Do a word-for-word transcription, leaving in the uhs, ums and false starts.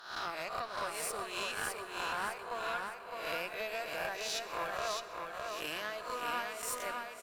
company सोडली वेगवेगळ्या जाग्यार शिकवणें हें आयकून